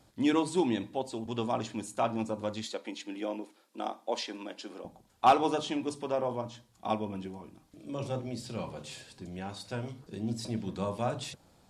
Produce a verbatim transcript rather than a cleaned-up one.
Nie rozumiem, po co budowaliśmy stadion za dwadzieścia pięć milionów na osiem meczy w roku. Albo zaczniemy gospodarować, albo będzie wojna. Można administrować tym miastem, nic nie budować.